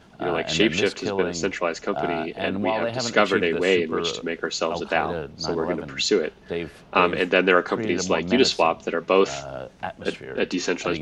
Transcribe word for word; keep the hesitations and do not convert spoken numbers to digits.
You know, like uh, Shapeshift has been a centralized company, uh, and, and we have discovered a way in which to make ourselves a DAO, so we're going to pursue it. They've, they've um, and then there are companies like Uniswap that are both uh, a, a decentralized